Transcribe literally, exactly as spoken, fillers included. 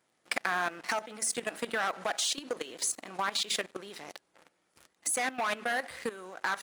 um, helping a student figure out what she believes and why she should believe it. Sam Weinberg, who after